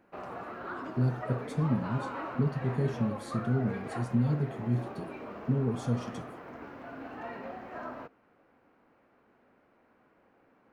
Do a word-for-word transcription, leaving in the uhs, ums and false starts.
Like octonions, multiplication of pseudonions is neither commutative nor associative.